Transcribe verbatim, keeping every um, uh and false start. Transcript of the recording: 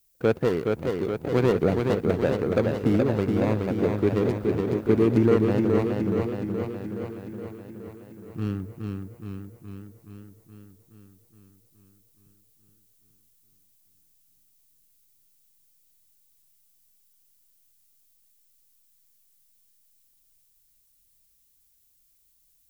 cơ thể cơ thể có thể làm làm cho tâm trí của mình ngon, làm cho cơ thể cơ thể cơ thể đi lên này luôn. Ừ ừ ừ ừ ừ.